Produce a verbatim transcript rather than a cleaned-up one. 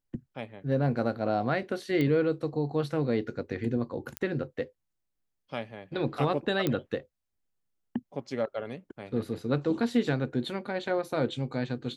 はいはい。で、なんかだから、毎年いろいろとこう、こうした方がいいとかっていうフィードバックを送ってるんだって。はいはいはい。でも変あ、こ、わってないんだって。こっち側からね。はいはいはい。そうそうそう。だっておかしいじゃん。だってうちの会社はさ、うちの会社とし